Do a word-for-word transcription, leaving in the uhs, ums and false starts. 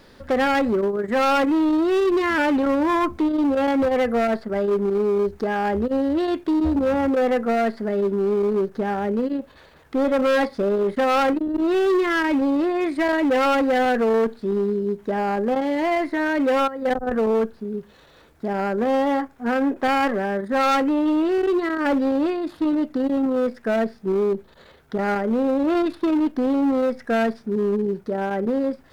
Traju žolinę liupinė mirgos vainikelį, pinė mirgos vainikelį. Pirmasiai žolinelį žaliojo rūcikelė, žaliojo rūcikelė. Antrą žolinelį silkinis kąsnikelis, silkinis kąsnikelis.